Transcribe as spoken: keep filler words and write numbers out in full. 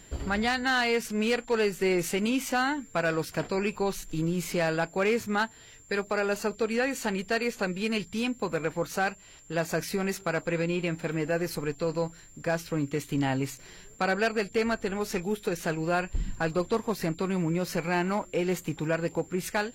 Mañana es miércoles de ceniza, para los católicos inicia la cuaresma, pero para las autoridades sanitarias también el tiempo de reforzar las acciones para prevenir enfermedades, sobre todo gastrointestinales. Para hablar del tema tenemos el gusto de saludar al doctor José Antonio Muñoz Serrano, él es titular de Copriscal,